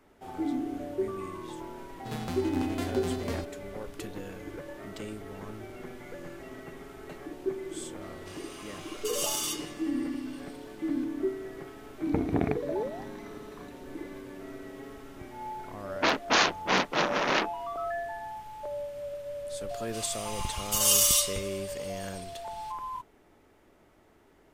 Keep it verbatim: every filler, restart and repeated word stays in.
because we have to warp to the day one. So, yeah. Alright. So play the Song of Time, save, and